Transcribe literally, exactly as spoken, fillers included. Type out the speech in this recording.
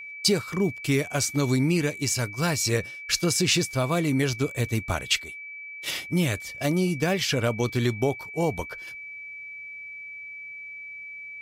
те хрупкие основы мира и согласия, что существовали между этой парочкой. Нет, они и дальше работали бок о бок,